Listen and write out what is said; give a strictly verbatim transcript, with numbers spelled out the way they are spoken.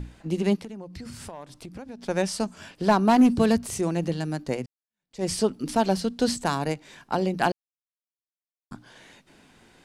diventeremo più forti proprio attraverso la manipolazione della materia, cioè so, farla sottostare alle, alle